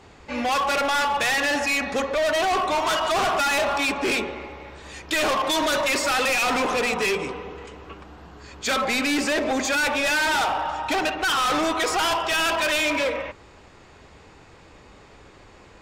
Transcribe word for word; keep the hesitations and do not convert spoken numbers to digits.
मोहतरमा बेनज़ीर भुट्टो ने हुकूमत को हदायत की थी कि हुकूमत इस साले आलू खरीदेगी। जब बीवी से पूछा गया कि हम इतना आलू के साथ क्या करेंगे,